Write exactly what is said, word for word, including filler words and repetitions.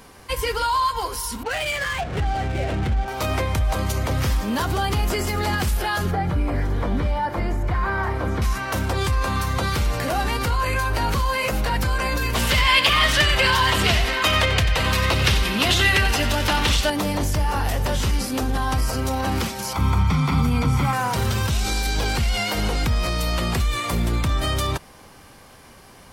Глобус, вы не найдете на планете Земля стран таких не отыскать, кроме той роковой, в которой вы все не живете. Не живете, потому что нельзя это жизнью назвать. Нельзя.